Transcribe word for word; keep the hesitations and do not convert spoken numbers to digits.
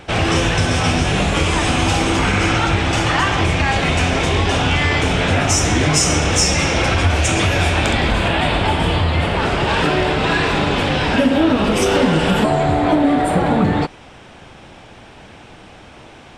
That's the real science. The world is full of